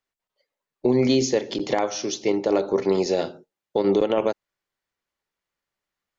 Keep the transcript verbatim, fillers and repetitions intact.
Un llis arquitrau sustenta la cornisa, on dóna el vessant.